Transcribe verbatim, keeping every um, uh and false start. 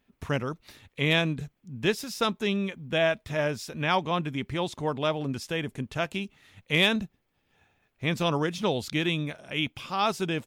printer. And this is something that has now gone to the appeals court level in the state of Kentucky, and Hands On Originals getting a positive